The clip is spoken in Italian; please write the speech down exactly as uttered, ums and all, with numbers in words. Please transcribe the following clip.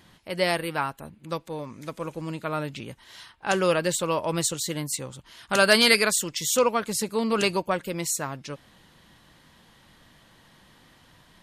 ed è arrivata, dopo, dopo lo comunica la regia. Allora, adesso l'ho, ho messo il silenzioso. Allora, Daniele Grassucci, solo qualche secondo, leggo qualche messaggio.